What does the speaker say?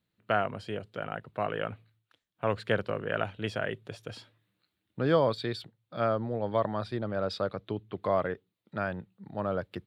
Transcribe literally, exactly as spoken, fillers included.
pääomasijoittajana aika paljon. Haluatko kertoa vielä lisää itsestäsi? No joo, siis äh, mulla on varmaan siinä mielessä aika tuttu kaari näin monellekin